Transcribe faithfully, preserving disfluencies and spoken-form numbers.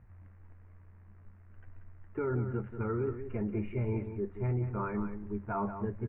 Terms of service can be changed at any time without necessity.